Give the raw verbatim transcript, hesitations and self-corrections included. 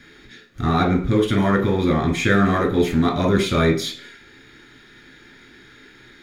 Uh, I've been posting articles, I'm sharing articles from my other sites.